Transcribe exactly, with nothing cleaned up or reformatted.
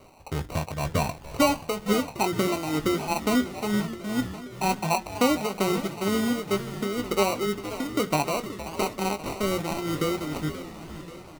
We'll talk about that. Yes, this week something amazing happened, and uh, actually we're going to bring you this piece, or at least think about it, but actually that engagement.